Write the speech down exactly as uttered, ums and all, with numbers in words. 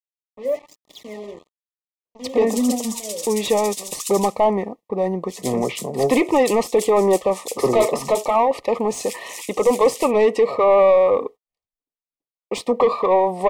Уезжают с гамаками куда-нибудь. Мощно. В трип на, на сто километров ска- с какао в термосе. И потом просто на этих э, штуках в